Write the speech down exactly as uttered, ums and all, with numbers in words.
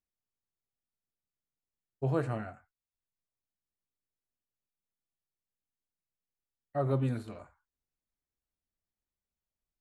不会传染，二哥病死了，